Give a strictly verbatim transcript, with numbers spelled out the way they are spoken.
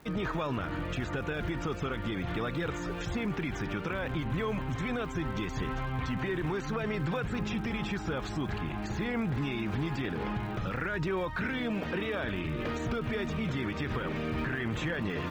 В средних волнах частота пятьсот сорок девять килогерц в семь тридцать утра и днем в двенадцать десять. Теперь мы с вами двадцать четыре часа в сутки, семь дней в неделю. Радио Крым Реалии сто пять и девять эф эм. Крымчане